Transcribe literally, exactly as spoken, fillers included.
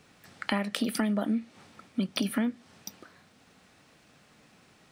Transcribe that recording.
add a keyframe button, make keyframe.